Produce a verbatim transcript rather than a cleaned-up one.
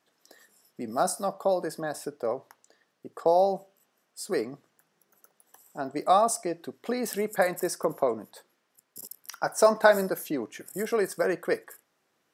We must not call this method though. We call swing and we ask it to please repaint this component at some time in the future. Usually it's very quick.